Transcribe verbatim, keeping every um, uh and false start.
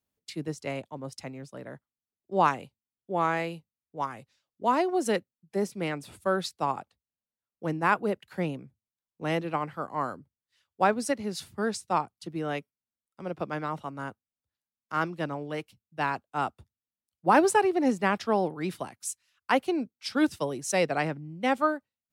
to this day, almost ten years later. Why? Why? Why? Why was it this man's first thought when that whipped cream landed on her arm? Why was it his first thought to be like, I'm going to put my mouth on that. I'm going to lick that up. Why was that even his natural reflex? I can truthfully say that I have never